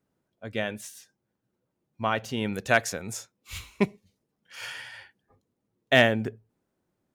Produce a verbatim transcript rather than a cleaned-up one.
against my team, the Texans. And